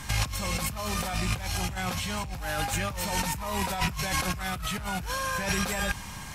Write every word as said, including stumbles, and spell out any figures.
Told them hoes I'll be back around June. Told them hoes I'll be back around June. Better yet,